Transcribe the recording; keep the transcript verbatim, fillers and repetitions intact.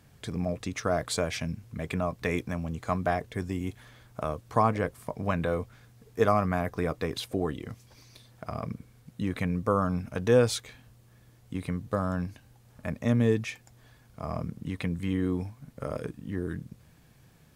to the multi-track session, make an update, and then when you come back to the uh, project window, it automatically updates for you. Um, you can burn a disk, you can burn an image, um, you can view uh, your